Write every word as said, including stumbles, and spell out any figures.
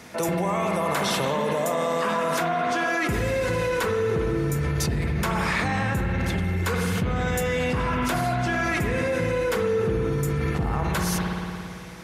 The world on our shoulders. After you, take my hand through the flames. After you, I'm a